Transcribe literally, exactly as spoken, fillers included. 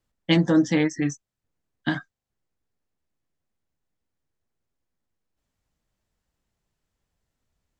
Entonces, es, ah,